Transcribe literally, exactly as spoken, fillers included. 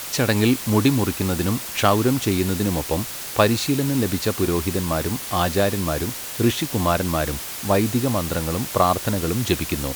ചടങ്ങിൽ മുടി മുറിക്കുന്നതിനും ക്ഷൗരം ചെയ്യുന്നതിനുമൊപ്പം പരിശീലനം ലഭിച്ച പുരോഹിതന്മാരും ആചാര്യന്മാരും ഋഷികുമാരന്മാരും വൈദിക മന്ത്രങ്ങളും പ്രാർത്ഥനകളും ജപിക്കുന്നു.